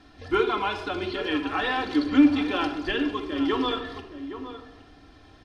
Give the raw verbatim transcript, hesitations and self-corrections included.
Bürgermeister Michael Dreyer, gebürtiger Delbrücker Junge,